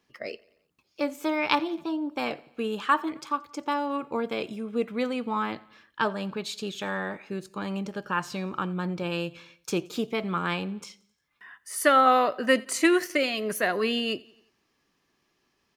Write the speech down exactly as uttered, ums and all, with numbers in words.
Great. Is there anything that we haven't talked about or that you would really want a language teacher who's going into the classroom on Monday to keep in mind? So the two things that we